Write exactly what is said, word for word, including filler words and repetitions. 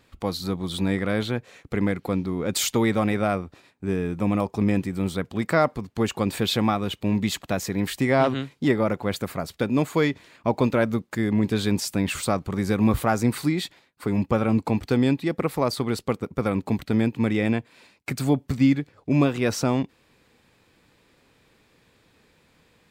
após os abusos na Igreja, primeiro quando atestou a idoneidade de Dom Manuel Clemente e Dom José Policarpo, depois quando fez chamadas para um bispo que está a ser investigado, uhum. e agora com esta frase. Portanto, não foi, ao contrário do que muita gente se tem esforçado por dizer, uma frase infeliz, foi um padrão de comportamento, e é para falar sobre esse padrão de comportamento, Mariana, que te vou pedir uma reação